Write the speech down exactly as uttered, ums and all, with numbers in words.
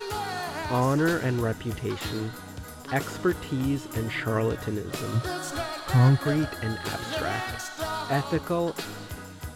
honor and reputation, expertise and charlatanism, concrete and abstract, ethical